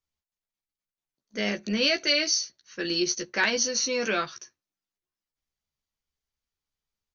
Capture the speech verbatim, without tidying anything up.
Dêr't neat is, ferliest de keizer syn rjocht.